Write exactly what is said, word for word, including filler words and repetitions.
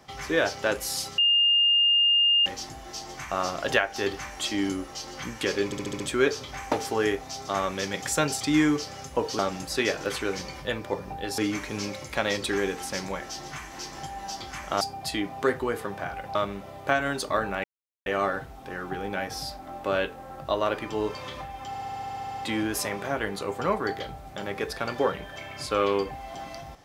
So yeah, that's uh, adapted to get into it. Hopefully um, it makes sense to you. Hopefully, um, so yeah, that's really important, is that you can kind of integrate it the same way. Uh, to break away from patterns. Um, patterns are nice. They are. They are really nice. But a lot of people do the same patterns over and over again, and it gets kind of boring. So